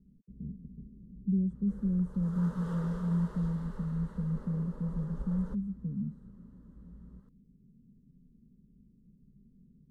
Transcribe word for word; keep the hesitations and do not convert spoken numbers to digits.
Duas pessoas sobem através de uma tela de transmissão fazendo fotos e temas.